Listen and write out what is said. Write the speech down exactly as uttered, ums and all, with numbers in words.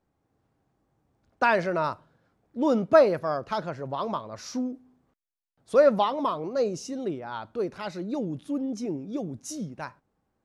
但是呢，论辈分，他可是王莽的叔，所以王莽内心里啊，对他是又尊敬又忌惮。